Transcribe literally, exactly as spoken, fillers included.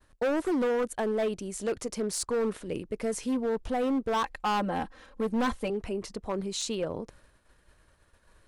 All the lords and ladies looked at him scornfully because he wore plain black armour with nothing painted upon his shield.